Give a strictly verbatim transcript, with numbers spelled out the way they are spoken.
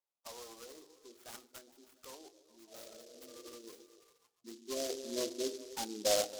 our way to San Francisco, we were able to go music and uh,